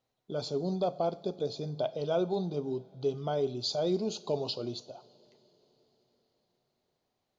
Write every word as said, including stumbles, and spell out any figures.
La segunda parte presenta el álbum debut de Miley Cyrus como solista.